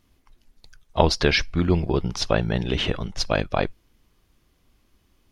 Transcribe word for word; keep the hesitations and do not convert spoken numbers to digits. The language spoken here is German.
Aus der Spülung wurden zwei männliche und zwei weibliche